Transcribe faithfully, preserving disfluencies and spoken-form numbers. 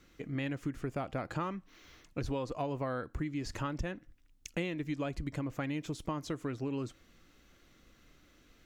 mana food for thought dot com, as well as all of our previous content. And if you'd like to become a financial sponsor for as little as